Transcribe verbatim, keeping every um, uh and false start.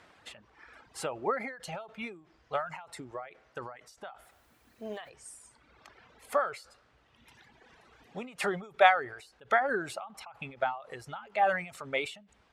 So we're here to help you learn how to write the right stuff. Nice. First, we need to remove barriers. The barriers I'm talking about is not gathering information